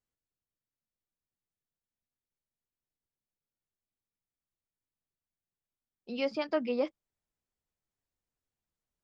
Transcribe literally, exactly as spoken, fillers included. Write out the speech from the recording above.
Yo siento que ella